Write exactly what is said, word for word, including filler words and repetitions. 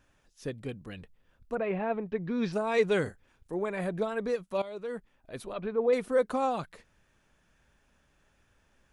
said Gudbrand. "But I haven't a goose either, for when I had gone a bit farther, I swapped it away for a cock."